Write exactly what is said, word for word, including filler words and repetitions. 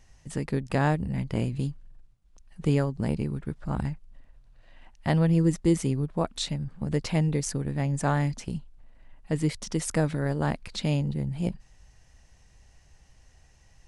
"It's a good gardener, Davy," the old lady would reply, and when he was busy would watch him with a tender sort of anxiety, as if to discover a like change in him.